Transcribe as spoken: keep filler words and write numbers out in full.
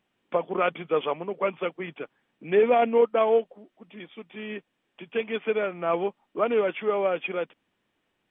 pakuratidza zvamunokwanisa kuita. Nevanodawo kuti isu titengeserana navo vane vachiuya vachirati